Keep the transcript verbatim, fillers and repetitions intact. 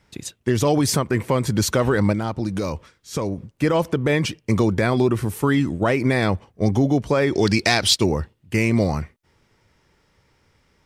Jesus. There's always something fun to discover in Monopoly Go. So get off the bench and go download it for free right now on Google Play or the App Store. Game on.